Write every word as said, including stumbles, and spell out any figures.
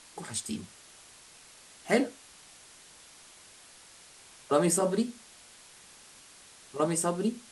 وحشتيني. حلو. رامي صبري رامي صبري